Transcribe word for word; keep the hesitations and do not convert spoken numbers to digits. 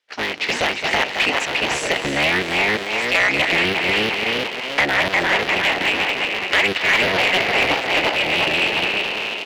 Plant yourself with that piece, piece sitting there, there, staring at me, and I'm, and I'm, and I'm, I'm, I'm, I'm, I'm, I'm, I'm, I'm, I'm,